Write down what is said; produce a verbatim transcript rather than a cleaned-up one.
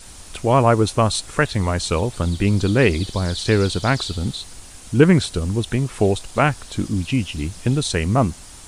While I was thus fretting myself and being delayed by a series of accidents, Livingstone was being forced back to Ujiji in the same month,